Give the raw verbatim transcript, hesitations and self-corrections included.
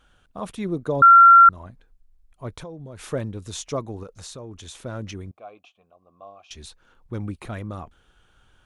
After you were gone that night, I told my friend of the struggle that the soldiers found you engaged in on the marshes when we came up.